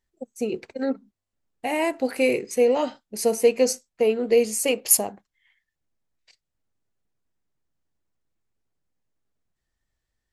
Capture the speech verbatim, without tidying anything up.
Sim, porque não... É, porque, sei lá, eu só sei que eu tenho desde sempre, sabe?